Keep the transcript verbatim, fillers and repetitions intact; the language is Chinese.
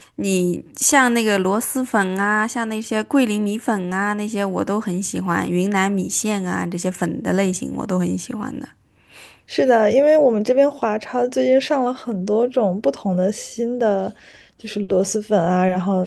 你像那个螺蛳粉啊，像那些桂林米粉啊，那些我都很喜欢。云南米线啊，这些粉的类型我都很喜欢的。是的，因为我们这边华超最近上了很多种不同的新的，就是螺蛳粉啊，然后